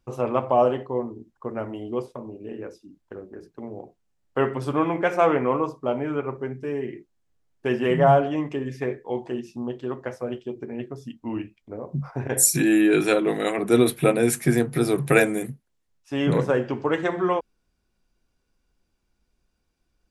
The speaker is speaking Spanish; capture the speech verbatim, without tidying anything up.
pasarla padre con, con amigos, familia y así. Creo que es como... Pero pues uno nunca sabe, ¿no? Los planes de repente te llega alguien que dice, ok, sí me quiero casar y quiero tener hijos y uy, ¿no? Sí, o sea, lo mejor de los planes es que siempre sorprenden, Sí, o ¿no? sea, y tú, por ejemplo,